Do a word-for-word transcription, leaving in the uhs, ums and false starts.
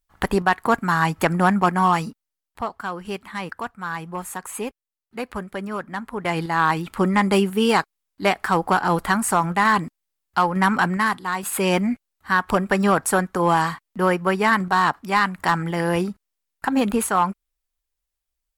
ปฏิบัติกฎหมายจำนวนบ่น้อยเพราะเขาเฮ็ดให้กฎหมายบ่ศักดิ์สิทธิ์ได้ผลประโยชน์นำผู้ใดหลายผู้นั้นได้เวียกและเขาก็เอาทั้งสองด้านเอานำอำนาจหลายเสนหาผลประโยชน์ส่วนตัวโดยบ่ย่านบาปย่านกรรมเลยคำเห็นที่สอง